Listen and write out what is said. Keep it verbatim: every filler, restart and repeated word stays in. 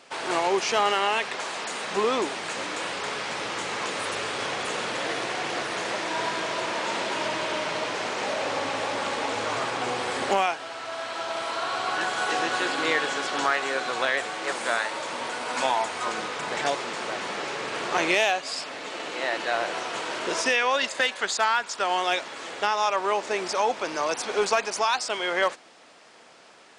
An oceanic blue. What? Is, is it just me, or does this remind you of the Larry the Cable Guy mall from the health inspection? I guess. Yeah, it does. Let's see, all these fake facades though, and like not a lot of real things open though. It's, it was like this last time we were here.